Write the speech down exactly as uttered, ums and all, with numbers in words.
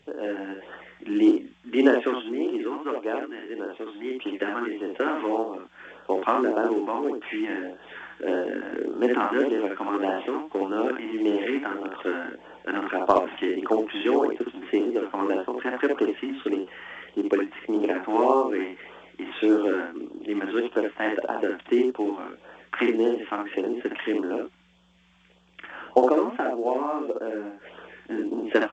euh, les, les Nations Unies, les autres organes des Nations Unies, puis évidemment les États vont, vont prendre la balle au bon et puis euh, euh, mettre en œuvre les recommandations qu'on a énumérées dans notre, dans notre rapport. Parce qu'il y a des conclusions et toute une série de recommandations très très précises sur les, les politiques migratoires et, et sur euh, les mesures qui peuvent être adoptées pour euh, prévenir et sanctionner ce crime-là. On commence à avoir euh, une certaine